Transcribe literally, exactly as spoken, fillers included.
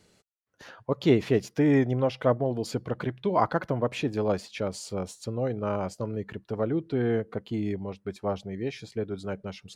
Окей, Федь, ты немножко обмолвился про крипту. А как там вообще дела сейчас э, с ценой на основные криптовалюты? Какие, может быть, важные вещи следует знать нашим